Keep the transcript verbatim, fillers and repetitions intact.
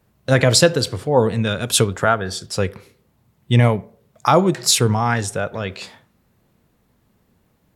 like I've said this before in the episode with Travis, it's like, you know, I would surmise that like